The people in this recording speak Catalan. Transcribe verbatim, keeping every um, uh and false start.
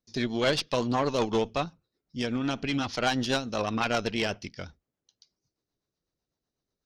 distribueix pel nord d'Europa i en una prima franja de la mar Adriàtica.